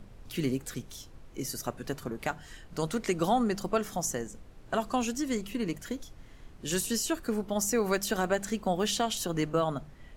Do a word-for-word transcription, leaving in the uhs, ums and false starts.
véhicule électrique. Et ce sera peut-être le cas dans toutes les grandes métropoles françaises. Alors quand je dis véhicule électrique, je suis sûre que vous pensez aux voitures à batterie qu'on recharge sur des bornes,